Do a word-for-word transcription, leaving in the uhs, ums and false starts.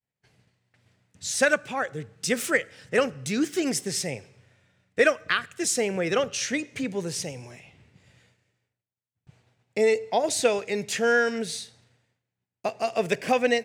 Set apart. They're different. They don't do things the same. They don't act the same way. They don't treat people the same way. And it also, in terms of the covenant